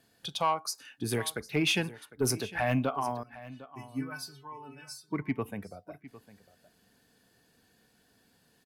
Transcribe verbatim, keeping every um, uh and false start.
to talks? Is there expectation? Does it depend on the U S's role in this? What do people think about that?